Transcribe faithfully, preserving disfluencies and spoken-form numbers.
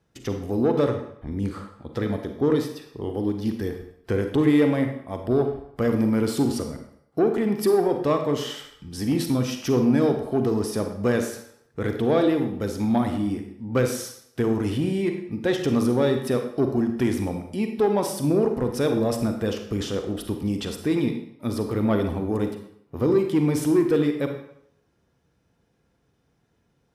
щоб володар міг отримати користь, володіти територіями або певними ресурсами. Окрім цього, також, звісно, що не обходилося без ритуалів, без магії, без теургії, те, що називається окультизмом. І Томас Мур про це, власне, теж пише у вступній частині. Зокрема, він говорить: великі мислителі еп...